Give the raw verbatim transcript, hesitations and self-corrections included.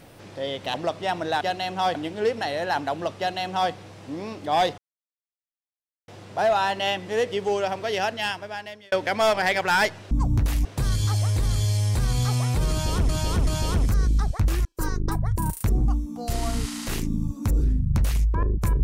Thì cả động lực nha, mình làm cho anh em thôi, những cái clip này để làm động lực cho anh em thôi. Ừ, rồi. Bye bye anh em, cái clip chỉ vui rồi, không có gì hết nha. Bye bye anh em nhiều, cảm ơn và hẹn gặp lại.